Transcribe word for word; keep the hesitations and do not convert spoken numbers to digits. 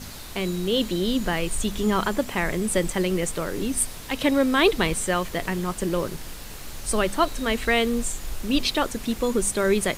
And maybe by seeking out other parents and telling their stories, I can remind myself that I'm not alone. So I talked to my friends, reached out to people whose stories I'd